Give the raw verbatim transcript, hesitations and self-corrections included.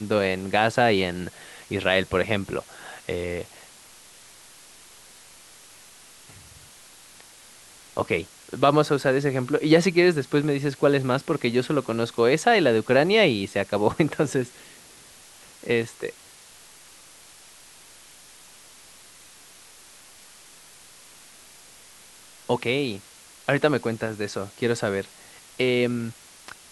en Gaza y en Israel, por ejemplo. Eh, ok, vamos a usar ese ejemplo. Y ya si quieres después me dices cuál es más, porque yo solo conozco esa y la de Ucrania y se acabó. Entonces, este, ok. Ahorita me cuentas de eso, quiero saber. Em,